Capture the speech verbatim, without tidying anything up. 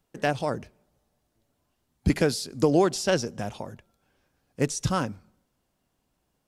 that hard because the Lord says it that hard. It's time.